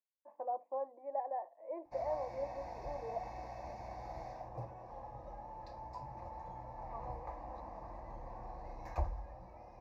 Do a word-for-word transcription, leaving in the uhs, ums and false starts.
في الأطفال دي، لا لا ايه الفئامة دي بتقولي بقى.